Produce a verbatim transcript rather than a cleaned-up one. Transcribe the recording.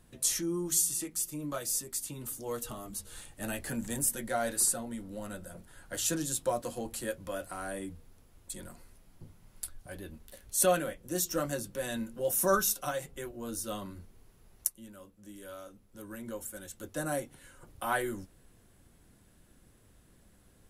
two sixteen by sixteen floor toms, and I convinced the guy to sell me one of them. I should have just bought the whole kit, but I, you know, I didn't. So anyway, this drum has been, well, first I it was um, you know, the uh, the Ringo finish, but then I I